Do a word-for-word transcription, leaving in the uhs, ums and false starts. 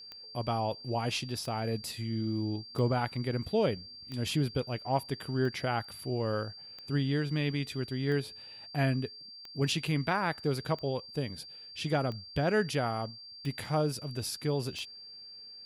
about why she decided to go back and get employed. You know, she was a bit like off the career track for three years, maybe two or three years. And when she came back, there was a couple things. She got a better job because of the skills that she